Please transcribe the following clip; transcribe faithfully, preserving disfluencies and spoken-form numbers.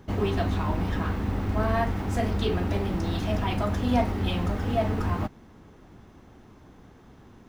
คุยกับเขาไหมคะว่าเศรษฐกิจมันเป็นอย่างนี้ใครๆก็เครียดเองก็เครียดลูกค้า